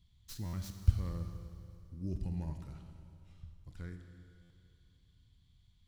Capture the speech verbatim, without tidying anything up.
slice per warper marker. Okay.